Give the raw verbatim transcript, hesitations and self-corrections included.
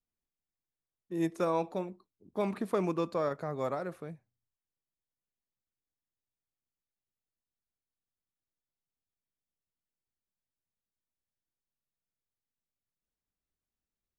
Então, como, como que foi? Mudou tua carga horária, foi?